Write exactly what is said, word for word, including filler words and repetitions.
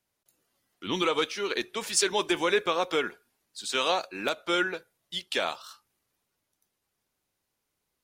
Le nom de la voiture est officiellement dévoilé par Apple, ce sera l'Apple iCar.